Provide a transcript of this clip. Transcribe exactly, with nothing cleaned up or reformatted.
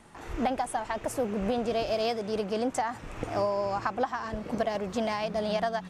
dhankaas waxa ka soo gudbin jiray ereyada dhiirigelinta oo hablaha aan ku baraarujinay dhalinyarada